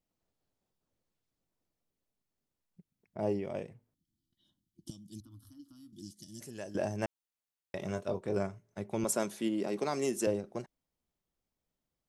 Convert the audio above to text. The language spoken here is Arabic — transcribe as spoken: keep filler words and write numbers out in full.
ايوه ايوه. طب انت متخيل طيب الكائنات اللي اللي هناك، كائنات او كده، هيكون مثلا في، هيكون عاملين ازاي، هيكون